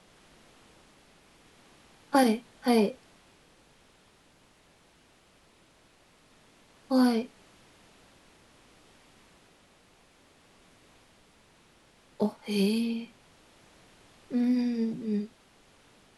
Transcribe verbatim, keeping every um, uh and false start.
はい、はい、はい。お、へえ。うん、うん。